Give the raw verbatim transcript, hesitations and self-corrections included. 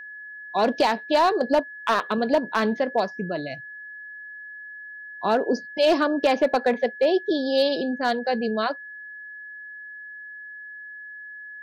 और क्या क्या मतलब आ, मतलब आंसर पॉसिबल है, और उससे हम कैसे पकड़ सकते हैं कि ये इंसान का दिमाग